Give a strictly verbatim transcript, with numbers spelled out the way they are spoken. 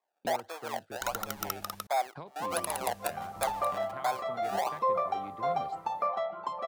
your experience with John Jay help you with that, and how it's going to get affected by you doing this thing.